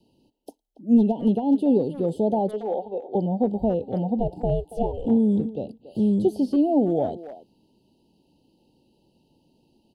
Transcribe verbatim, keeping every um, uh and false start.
你刚你刚刚就有有说到，就是我会我们会不会我们会不会推荐、啊，嗯，对不对？嗯，就其实因为我